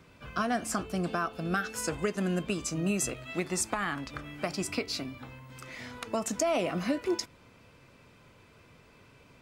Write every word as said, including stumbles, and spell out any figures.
I learnt something about the maths of rhythm and the beat in music with this band, Betty's Kitchen. Well, today I'm hoping to